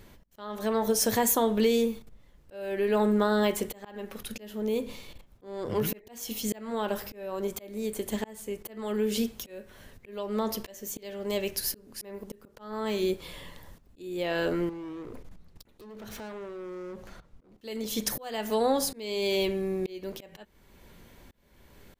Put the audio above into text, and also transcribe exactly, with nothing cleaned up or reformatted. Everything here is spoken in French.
enfin, vraiment se rassembler euh, le lendemain, et cetera, même pour toute la journée, on ne mmh. le fait pas suffisamment, alors qu'en Italie, et cetera, c'est tellement logique que le lendemain, tu passes aussi la journée avec tout ce, ce même groupe de copains, et, et, euh, et nous, parfois, on, on planifie trop à l'avance, mais, mais donc il n'y a pas